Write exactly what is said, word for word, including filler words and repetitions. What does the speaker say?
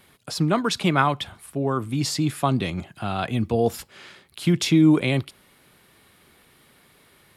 Some numbers came out for V C funding uh, in both Q two and